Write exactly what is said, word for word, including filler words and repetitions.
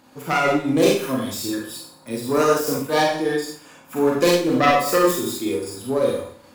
of how we make friendships, as well as some factors for thinking about social skills as well.